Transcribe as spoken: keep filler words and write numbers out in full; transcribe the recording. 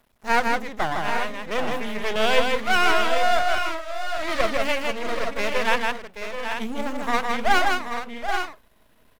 ถ้าพี่ต่อได้นะเล่นฟรีไปเลยนี่เดี๋ยวพี่ให้คนนี้มาเป็นเกสด้วยนะอีกนิดนึงพอดีนะ